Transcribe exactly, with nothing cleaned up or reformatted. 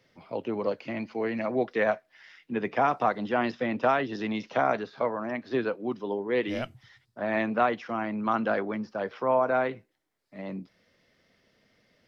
I'll do what I can for you. And I walked out into the car park, and James Fantasia's in his car just hovering around because he was at Woodville already. Yep. And they train Monday, Wednesday, Friday. And